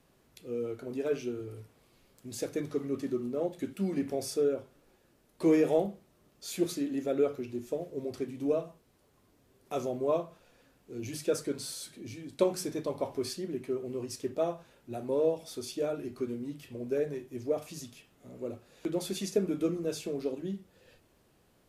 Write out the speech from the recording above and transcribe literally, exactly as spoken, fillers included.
euh, comment dirais-je, une certaine communauté dominante, que tous les penseurs cohérents sur ces, les valeurs que je défends ont montré du doigt avant moi, euh, jusqu'à ce que, tant que c'était encore possible et qu'on ne risquait pas la mort sociale, économique, mondaine et, et voire physique. Hein, voilà. Dans ce système de domination aujourd'hui,